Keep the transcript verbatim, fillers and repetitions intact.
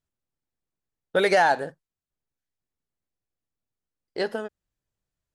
Tô ligada. Eu também.